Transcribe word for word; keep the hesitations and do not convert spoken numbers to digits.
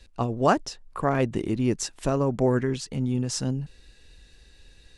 "A what?" cried the idiot's fellow boarders in unison.